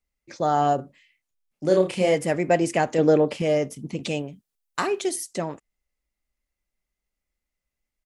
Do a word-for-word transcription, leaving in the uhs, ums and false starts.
club, little kids, everybody's got their little kids, and thinking, I just don't